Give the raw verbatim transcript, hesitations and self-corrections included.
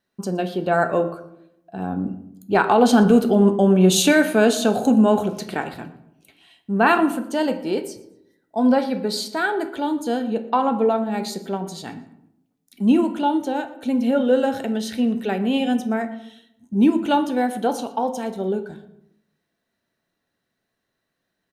En dat je daar ook um, ja, alles aan doet om, om je service zo goed mogelijk te krijgen. Waarom vertel ik dit? Omdat je bestaande klanten je allerbelangrijkste klanten zijn. Nieuwe klanten klinkt heel lullig en misschien kleinerend, maar nieuwe klanten werven, dat zal altijd wel lukken.